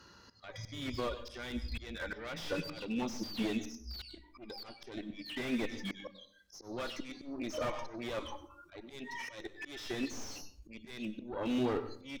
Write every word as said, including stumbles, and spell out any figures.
Sheba, Giant Pain, and Russian are the most recipients. It could actually be dengue fever. So what we do is after we have identified the patients, we then do a more